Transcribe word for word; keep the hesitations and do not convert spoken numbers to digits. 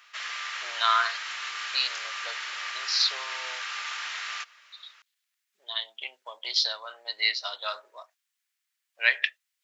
Nineteen मतलब उन्नीस सौ नाइनटीन फोर्टी सेवन में देश आजाद हुआ, राइट।